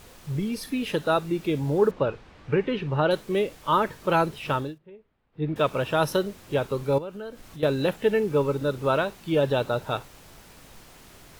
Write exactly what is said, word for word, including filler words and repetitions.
बीसवीं शताब्दी के मोड़ पर ब्रिटिश भारत में आठ प्रांत शामिल थे, जिनका प्रशासन या तो गवर्नर या लेफ्टिनेंट गवर्नर द्वारा किया जाता था।